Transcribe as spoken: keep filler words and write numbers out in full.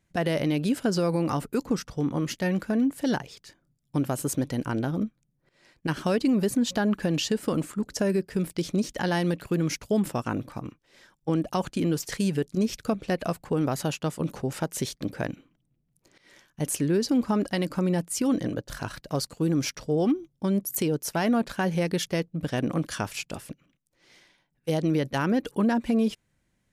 Bei der Energieversorgung auf Ökostrom umstellen können? Vielleicht. Und was ist mit den anderen? Nach heutigem Wissensstand können Schiffe und Flugzeuge künftig nicht allein mit grünem Strom vorankommen. Und auch die Industrie wird nicht komplett auf Kohlenwasserstoff und Co. verzichten können. Als Lösung kommt eine Kombination in Betracht aus grünem Strom und C O zwei neutral hergestellten Brenn- und Kraftstoffen. Werden wir damit unabhängig